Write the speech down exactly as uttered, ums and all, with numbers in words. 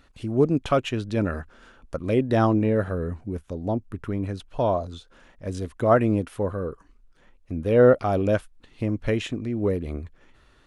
He wouldn't touch his dinner, but laid down near her with the lump between his paws, as if guarding it for her. And there I left him patiently waiting.